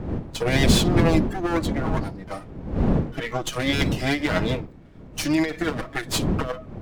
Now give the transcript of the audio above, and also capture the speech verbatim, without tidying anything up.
저희의 심령이 뜨거워지기를 원합니다. 그리고 저희의 계획이 아닌 주님의 뜻 앞에 집값